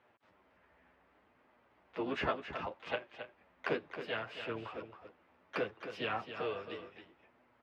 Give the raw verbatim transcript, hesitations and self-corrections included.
赌场讨债更加凶狠，更加恶劣。